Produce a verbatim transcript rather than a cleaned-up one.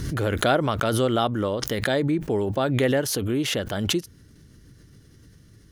घरकार म्हाका जो लाबलो तेकाय बी पळोवपाक गेल्यार सगळीं शेतांचीच